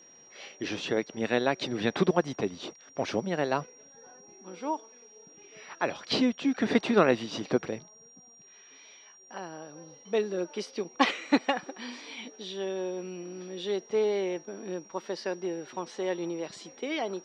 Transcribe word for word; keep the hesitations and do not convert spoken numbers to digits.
Et je suis avec Mirella qui nous vient tout droit d'Italie. Bonjour Mirella. Bonjour. Alors, qui es-tu? Que fais-tu dans la vie, s'il te plaît? euh, Belle question. je, j'ai été professeur de français à l'université à